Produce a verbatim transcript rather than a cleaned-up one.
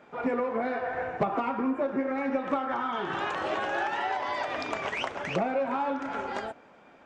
के लोग हैं पता ढूंढते फिर रहे हैं जलसा कहाँ है। बहरहाल